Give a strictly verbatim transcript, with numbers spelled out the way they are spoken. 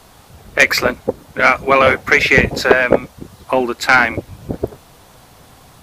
Excellent. Yeah, well, I appreciate um, all the time